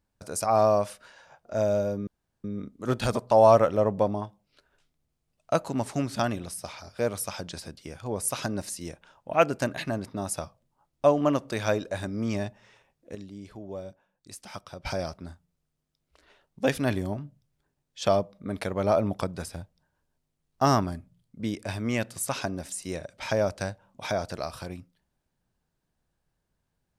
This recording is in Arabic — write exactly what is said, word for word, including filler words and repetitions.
إسعاف، ردهة الطوارئ لربما. أكو مفهوم ثاني للصحة غير الصحة الجسدية، هو الصحة النفسية، وعادة إحنا نتناسى أو ما نعطي هاي الأهمية اللي هو يستحقها بحياتنا. ضيفنا اليوم شاب من كربلاء المقدسة آمن بأهمية الصحة النفسية بحياته وحياة الآخرين.